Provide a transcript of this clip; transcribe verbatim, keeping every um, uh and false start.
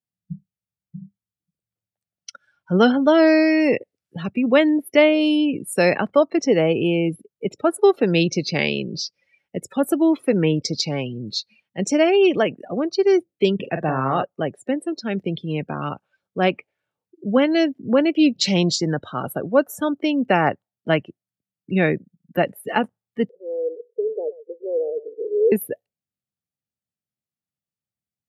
Hello, hello. Happy Wednesday. So, our thought for today is it's possible for me to change. It's possible for me to change. And today, like, I want you to think about, like, spend some time thinking about, like, when have, when have you changed in the past? Like, what's something that, like, you know, that's at the time seemed like there's no way I could do this.